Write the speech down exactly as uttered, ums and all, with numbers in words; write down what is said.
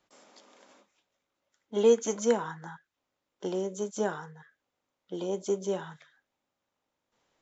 Леди Диана, леди Диана, леди Диана.